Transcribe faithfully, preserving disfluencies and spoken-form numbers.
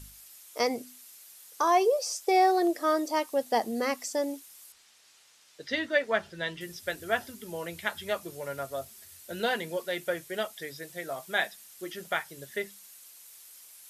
And are you still in contact with that Maxon? The two Great Western engines spent the rest of the morning catching up with one another and learning what they'd both been up to since they last met, which was back in the fifties.